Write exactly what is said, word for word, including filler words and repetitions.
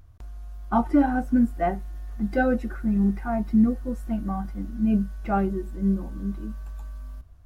After her husband's death, the Dowager Queen retired to Neaufles-Saint-Martin, near Guise in Normandy.